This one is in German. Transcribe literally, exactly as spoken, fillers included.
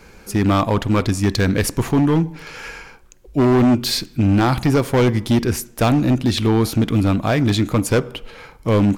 Thema automatisierte M S-Befundung. Und nach dieser Folge geht es dann endlich los mit unserem eigentlichen Konzept. Ähm,